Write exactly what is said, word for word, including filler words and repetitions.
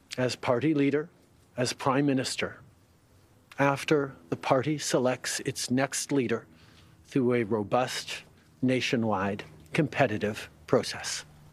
as party leader, as prime minister, after the party selects its next leader through a robust, nationwide, competitive process.